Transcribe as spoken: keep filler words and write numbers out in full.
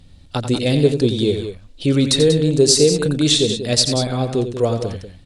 At the end of the year, he returned in the same condition as my other brother.